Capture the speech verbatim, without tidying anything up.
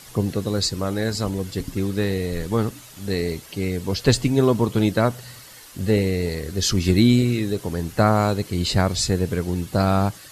com totes les setmanes, amb l'objectiu de, bueno, de que vostès tinguin l'oportunitat de, de suggerir, de comentar, de queixar-se, de preguntar,